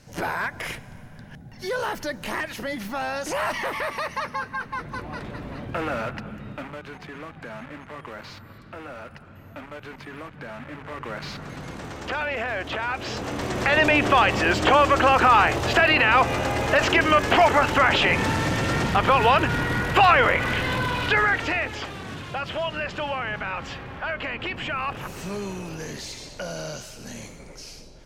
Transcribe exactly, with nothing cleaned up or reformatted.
Back? You'll have to catch me first! Alert. Emergency lockdown in progress. Alert. Emergency lockdown in progress. Tally ho, chaps. Enemy fighters, twelve o'clock high. Steady now. Let's give them a proper thrashing. I've got one. Firing! Direct hit! That's one less to worry about. Okay, keep sharp. Foolish Earthlings.